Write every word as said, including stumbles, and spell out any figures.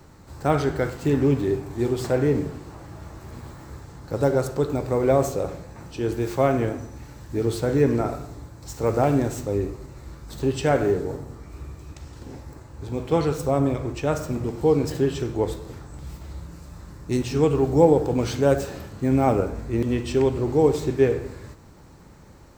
Так же, как те люди в Иерусалиме, когда Господь направлялся через Вифанию в Иерусалим на страдания свои, встречали Его. То есть мы тоже с вами участвуем в духовной встрече Господа. И ничего другого помышлять не надо, и ничего другого в себе